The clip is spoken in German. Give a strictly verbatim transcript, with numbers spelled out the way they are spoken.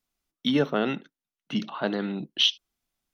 die einem